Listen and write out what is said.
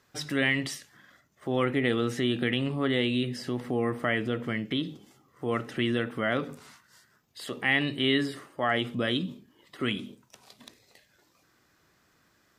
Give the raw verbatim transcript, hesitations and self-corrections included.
Students four के table से ये कटिंग हो जाएगी। सो फोर फाइव ज़र ट्वेंटी, फोर थ्री ज़र twelve, so N is five by three.